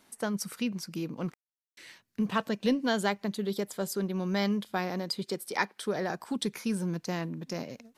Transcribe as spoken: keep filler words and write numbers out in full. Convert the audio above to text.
dann zufrieden zu geben. Und Patrick Lindner sagt natürlich jetzt was so in dem Moment, weil er natürlich jetzt die aktuelle akute Krise mit der, mit der